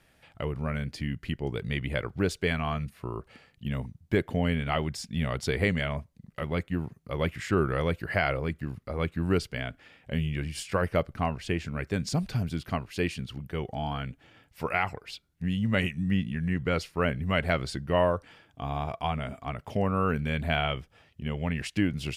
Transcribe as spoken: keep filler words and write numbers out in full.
I would run into people that maybe had a wristband on for, you know, Bitcoin. And I would, you know, I'd say, hey man, I like your, I like your shirt, or I like your hat. I like your, I like your wristband. And you, you strike up a conversation right then. Sometimes those conversations would go on for hours. I mean, you might meet your new best friend. You might have a cigar uh, on a on a corner, and then have, you know, one of your students or